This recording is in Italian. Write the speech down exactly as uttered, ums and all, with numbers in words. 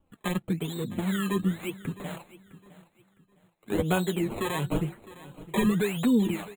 parte delle bande di Zippiter, le bande dei pirati, quelle dei duri,